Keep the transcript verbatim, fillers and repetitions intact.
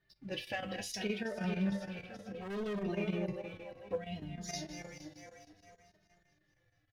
that found a skater on rollerblading brands.